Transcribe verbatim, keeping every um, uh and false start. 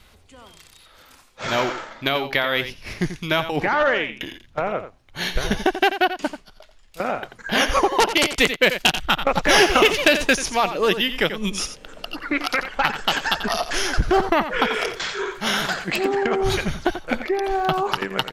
No, no, Gary. No. Gary! Oh. Ah. What are you doing? What's going on? You just dismantle your guns. Okay.